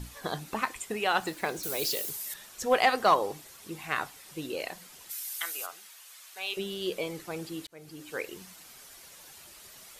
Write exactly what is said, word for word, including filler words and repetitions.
back to the art of transformation. So whatever goal you have for the year and beyond, maybe in twenty twenty-three,